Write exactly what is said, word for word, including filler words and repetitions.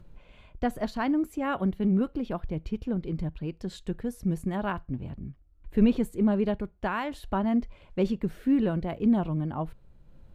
Das Erscheinungsjahr und wenn möglich auch der Titel und Interpret des Stückes müssen erraten werden. Für mich ist immer wieder total spannend, welche Gefühle und Erinnerungen auf